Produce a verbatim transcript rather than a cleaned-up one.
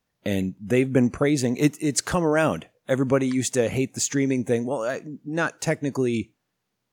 And they've been praising it. It's come around. Everybody used to hate the streaming thing. Well, not technically